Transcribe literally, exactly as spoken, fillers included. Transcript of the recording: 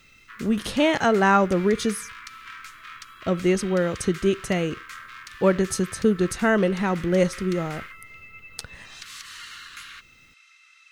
We can't allow the riches of this world to dictate or to, to, to determine how blessed we are.